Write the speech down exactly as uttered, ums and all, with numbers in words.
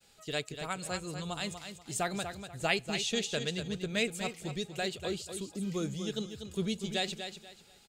direkt getan. Das heißt, das ist Nummer eins. Ich sage mal, seid nicht schüchtern. Wenn ihr gute Mails habt, probiert gleich euch zu involvieren. Probiert die gleiche